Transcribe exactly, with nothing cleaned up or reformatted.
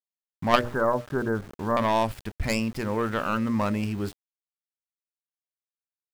Marcel could have run off to paint in order to earn the money he was